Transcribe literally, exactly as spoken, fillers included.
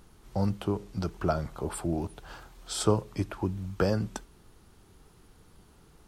onto the plank of wood so it would bend